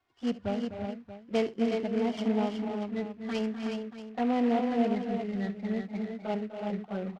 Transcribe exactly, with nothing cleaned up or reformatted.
people del International Movement Time toma nota de las multinacionales actuales del juego.